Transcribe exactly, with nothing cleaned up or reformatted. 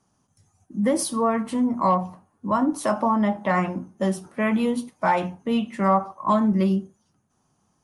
This version of "Once Upon a Time" is produced by Pete Rock only.